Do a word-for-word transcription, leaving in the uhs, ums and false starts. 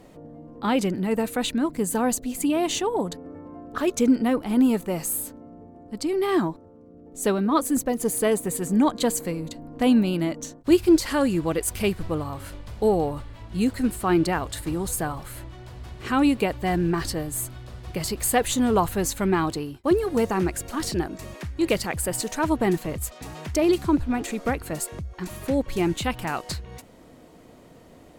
I didn't know their fresh milk is R S P C A assured. I didn't know any of this. I do now. So when Marks and Spencer says this is not just food, they mean it. We can tell you what it's capable of, or you can find out for yourself. How you get there matters. Get exceptional offers from Audi. When you're with Amex Platinum, you get access to travel benefits, daily complimentary breakfast, and four p m checkout.